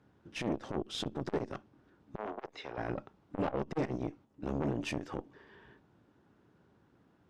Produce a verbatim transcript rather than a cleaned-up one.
剧透是不对的。那问题来了，老电影能不能剧透？